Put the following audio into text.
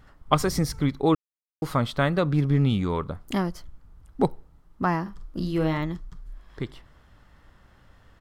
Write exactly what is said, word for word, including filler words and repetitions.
Assassin's Creed Origins Wolfenstein'da birbirini yiyor orada. Evet. Bu. Bayağı yiyor yani. Peki.